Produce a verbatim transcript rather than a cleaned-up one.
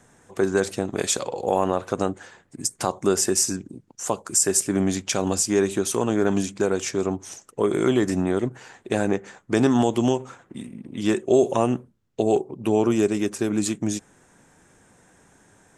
ederken ve işte o an arkadan tatlı, sessiz, ufak sesli bir müzik çalması gerekiyorsa ona göre müzikler açıyorum. O, öyle dinliyorum. Yani benim modumu ye- o an o doğru yere getirebilecek müzik